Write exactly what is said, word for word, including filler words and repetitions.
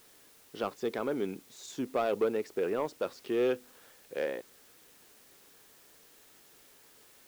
j'en retiens quand même une super bonne expérience parce que euh,